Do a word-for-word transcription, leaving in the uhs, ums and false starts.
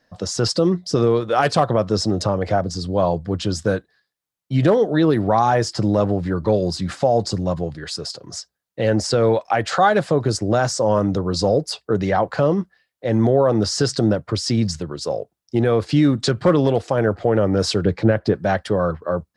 the system. So the, I talk about this in Atomic Habits as well, which is that you don't really rise to the level of your goals. You fall to the level of your systems. And so I try to focus less on the result or the outcome and more on the system that precedes the result. You know, if you, to put a little finer point on this or to connect it back to our, our